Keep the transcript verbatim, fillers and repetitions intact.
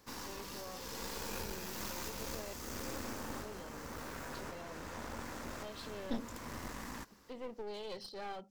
所以说，嗯，我就不会不能这个样子。但是，毕竟读研也需要